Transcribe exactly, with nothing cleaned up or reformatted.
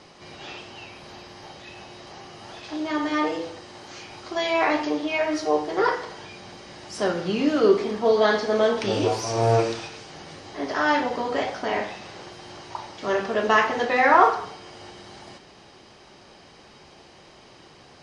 Okay, now Maddie, Claire, I can hear, has woken up. So you can hold on to the monkeys, and I will go get Claire. Do you want to put them back in the barrel?